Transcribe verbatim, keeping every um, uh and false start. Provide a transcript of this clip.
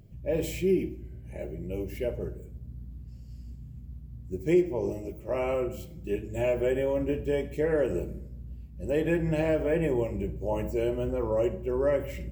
as sheep having no shepherd. The people in the crowds didn't have anyone to take care of them, and they didn't have anyone to point them in the right direction.